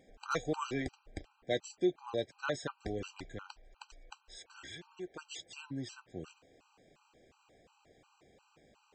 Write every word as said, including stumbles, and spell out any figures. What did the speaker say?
Похоже, подстукал от осовозика. Скажи, почтенный спор.